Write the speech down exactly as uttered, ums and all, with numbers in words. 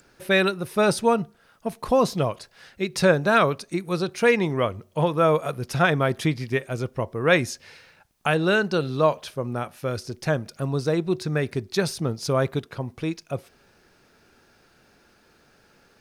Fail at the first one? Of course not. It turned out it was a training run, although at the time I treated it as a proper race. I learned a lot from that first attempt and was able to make adjustments so I could complete a